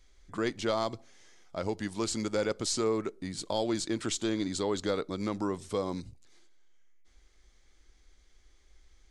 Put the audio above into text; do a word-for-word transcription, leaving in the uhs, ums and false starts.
Great job. I hope you've listened to that episode. He's always interesting, and he's always got a number of um,